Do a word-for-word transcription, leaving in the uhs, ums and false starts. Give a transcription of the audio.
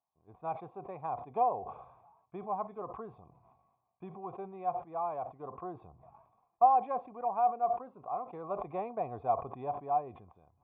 It's not just that they have to go. People have to go to prison. People within the F B I have to go to prison. Oh, Jesse, we don't have enough prisons. I don't care. Let the gangbangers out. Put the F B I agents in.